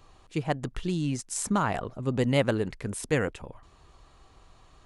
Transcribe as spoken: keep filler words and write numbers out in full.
She had the pleased smile of a benevolent conspirator.